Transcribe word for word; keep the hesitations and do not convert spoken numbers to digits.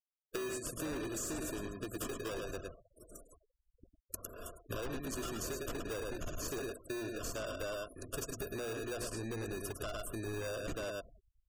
is to do with the sitting with the together. My only position sitting there is to sit, do this, that, just a bit nervous in a minute about the